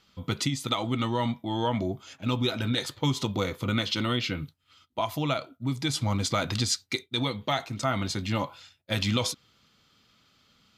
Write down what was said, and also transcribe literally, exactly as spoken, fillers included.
Batista that will win the Rum Royal Rumble, and he'll be like the next poster boy for the next generation. But I feel like with this one, it's like they just get, they went back in time and they said, you know what, Edge, you lost.